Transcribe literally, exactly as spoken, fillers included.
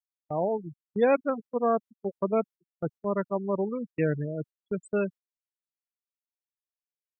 Ya oldu. Bir yerden sonra artık o kadar saçma rakamlar oluyor ki yani açıkçası